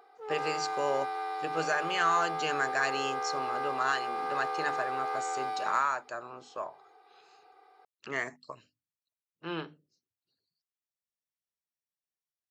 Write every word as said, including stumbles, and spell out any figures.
Preferisco riposarmi oggi e magari, insomma, domani, domattina fare una passeggiata, non so. Ecco. Mm.